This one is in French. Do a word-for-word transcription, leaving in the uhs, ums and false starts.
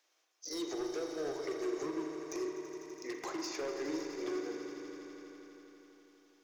Ivre d'amour et de volupté, il prit sur lui une